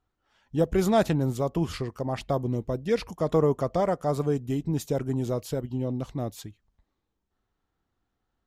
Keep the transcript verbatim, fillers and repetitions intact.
Я признателен за ту широкомасштабную поддержку, которую Катар оказывает деятельности Организации Объединенных Наций.